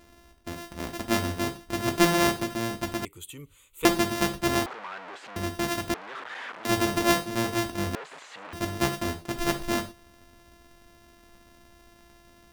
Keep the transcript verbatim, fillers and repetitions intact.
Les costumes faits.